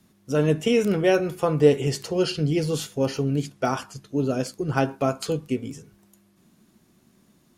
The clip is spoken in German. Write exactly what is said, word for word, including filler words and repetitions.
Seine Thesen werden von der historischen Jesusforschung nicht beachtet oder als unhaltbar zurückgewiesen.